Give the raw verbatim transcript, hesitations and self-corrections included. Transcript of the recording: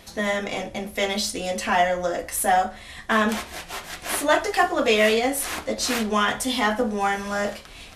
them and, and finish the entire look. So um, select a couple of areas that you want to have the worn look,